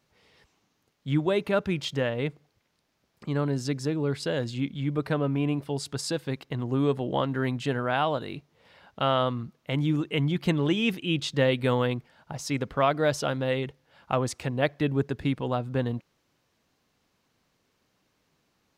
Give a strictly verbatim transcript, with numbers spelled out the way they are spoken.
You wake up each day, you know, and as Zig Ziglar says, you, you become a meaningful specific in lieu of a wandering generality. Um, and you and you can leave each day going, I see the progress I made. I was connected with the people I've been in